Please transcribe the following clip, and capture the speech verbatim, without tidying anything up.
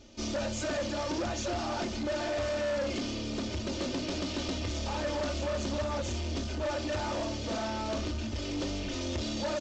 that saved a wretch like me. I once was lost, but now I'm found.